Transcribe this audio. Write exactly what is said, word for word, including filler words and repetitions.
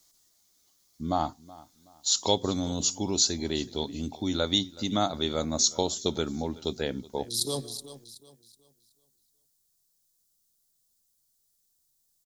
Ma scoprono un oscuro segreto in cui la vittima aveva nascosto per molto tempo.